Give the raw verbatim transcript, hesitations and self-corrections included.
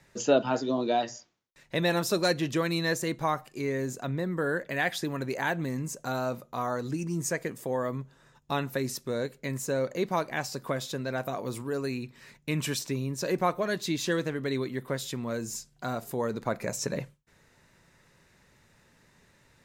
What's up? How's it going, guys? Hey, man, I'm so glad you're joining us. A P O C is a member and actually one of the admins of our Leading Second Forum on Facebook. And so A P O C asked a question that I thought was really interesting. So A P O C, why don't you share with everybody what your question was uh, for the podcast today?